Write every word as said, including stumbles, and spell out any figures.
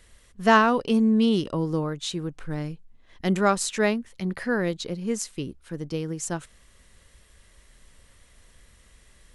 "Thou in me, O Lord," she would pray, and draw strength and courage at his feet for the daily suffering.